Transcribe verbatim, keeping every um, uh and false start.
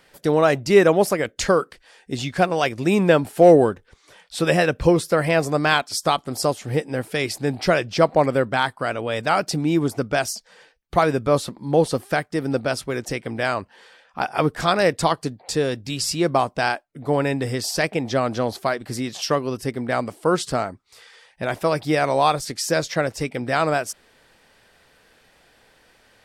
And what I did, almost like a Turk, is you kind of like lean them forward. So they had to post their hands on the mat to stop themselves from hitting their face and then try to jump onto their back right away. That to me was the best, probably the best, most effective and the best way to take them down. I, I would kind of talk to, to D C about that going into his second Jon Jones fight because he had struggled to take him down the first time. And I felt like he had a lot of success trying to take him down. And that's